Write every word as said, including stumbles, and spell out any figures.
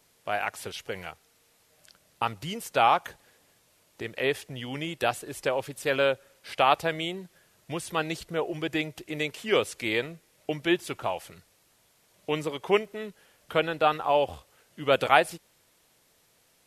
bei Axel Springer. Am Dienstag, dem elften Juni, das ist der offizielle Starttermin, muss man nicht mehr unbedingt in den Kiosk gehen, um Bild zu kaufen. Unsere Kunden können dann auch über dreißig